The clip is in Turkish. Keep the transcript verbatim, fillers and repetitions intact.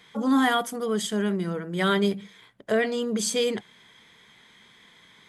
Bunu hayatımda başaramıyorum. Yani örneğin bir şeyin